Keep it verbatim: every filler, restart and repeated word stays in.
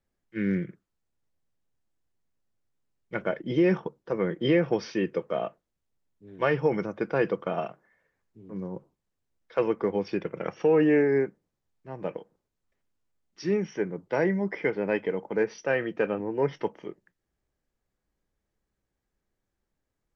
うん。なんか家ほ、多分家欲しいとか、うん。マイホーム建てたいとか、うん。その、家族欲しいとか、なんかそういう、なんだろう、人生の大目標じゃないけど、これしたいみたいなのの一つ